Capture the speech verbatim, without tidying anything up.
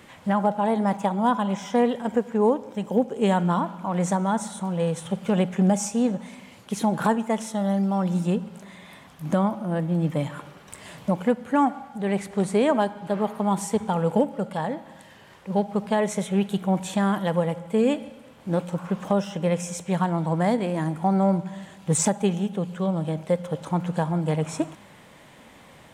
Là, on va parler de matière noire à l'échelle un peu plus haute, des groupes et amas. Alors, les amas, ce sont les structures les plus massives qui sont gravitationnellement liées dans euh, l'univers. Donc, le plan de l'exposé, on va d'abord commencer par le groupe local. Le groupe local, c'est celui qui contient la Voie lactée, notre plus proche galaxie spirale Andromède, et un grand nombre de satellites autour, donc il y a peut-être trente ou quarante galaxies.